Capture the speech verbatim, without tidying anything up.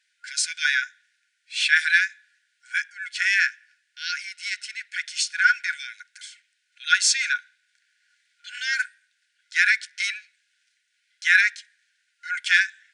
kasabaya, şehre ve ülkeye aidiyetini pekiştiren bir varlıktır. Dolayısıyla bunlar gerek il, gerek ülke